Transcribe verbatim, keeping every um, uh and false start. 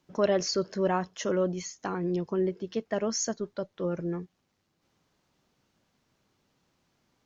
ancora il sotturacciolo di stagno con l'etichetta rossa tutto attorno.